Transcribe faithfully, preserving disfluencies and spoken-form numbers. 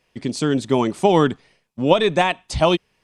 concerns going forward. What did that tell you?